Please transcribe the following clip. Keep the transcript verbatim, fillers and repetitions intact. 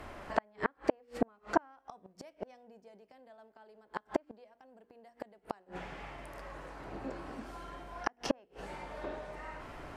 Katanya aktif, maka objek yang dijadikan dalam kalimat aktif dia akan berpindah ke depan.